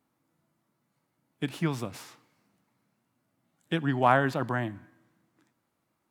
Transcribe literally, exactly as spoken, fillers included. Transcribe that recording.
It heals us. It rewires our brain.